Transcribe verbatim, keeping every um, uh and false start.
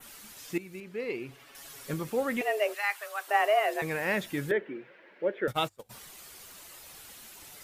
C V B. And before we get into exactly what that is, I'm going to ask you, Vicki, what's your hustle?